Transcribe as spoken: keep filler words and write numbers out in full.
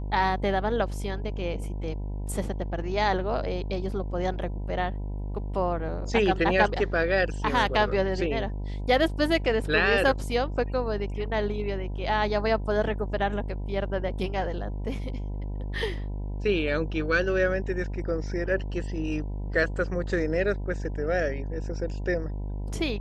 ah, te daban la opción de que si te se, se te perdía algo, eh, ellos lo podían recuperar por sí, a, tenías a cambio, que pagar, sí, ajá, a cambio de sí. dinero. Ya después de que descubrí claro. esa opción fue como de que un alivio de que ah, ya voy a poder recuperar lo que pierda de aquí en adelante. Sí, aunque igual obviamente tienes que considerar que si gastas mucho dinero, pues se te va y ese es el tema. Sí.